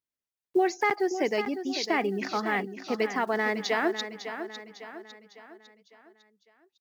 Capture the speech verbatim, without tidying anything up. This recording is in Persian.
فرصت و صدای بیشتری می‌خواهند که بتوانند جمع